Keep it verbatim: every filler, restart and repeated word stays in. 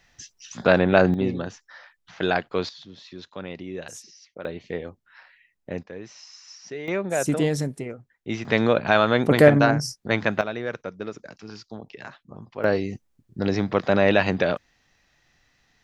Están en las Sí. mismas. Flacos, sucios, con heridas, por ahí feo. Entonces, sí, un Sí gato. tiene sentido. Y si tengo, además me, me Porque encanta, además, me encanta la libertad de los gatos, es como que ah, van por ahí, no les importa a nadie la gente.